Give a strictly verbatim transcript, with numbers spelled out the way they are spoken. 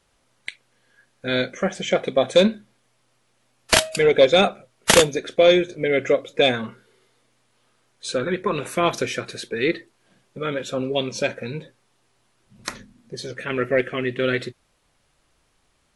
Uh, press the shutter button, mirror goes up, film's exposed, mirror drops down. So let me put on a faster shutter speed. At the moment it's on one second. This is a camera very kindly donated